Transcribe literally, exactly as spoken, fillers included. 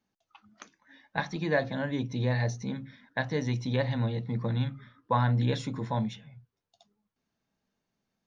وقتی که در کنار یکدیگر هستیم، وقتی از یکدیگر حمایت می‌کنیم، با همدیگر شکوفا می‌شویم.